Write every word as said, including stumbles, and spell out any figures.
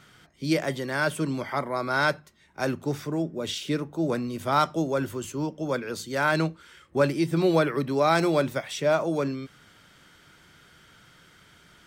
هي أجناس المحرمات: الكفر والشرك والنفاق والفسوق والعصيان والإثم والعدوان والفحشاء والم